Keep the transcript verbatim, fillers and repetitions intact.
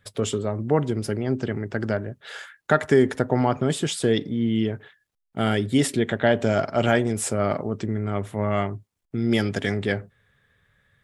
тоже заонбордим, заменторим и так далее. Как ты к такому относишься, и а, есть ли какая-то разница вот именно в менторинге?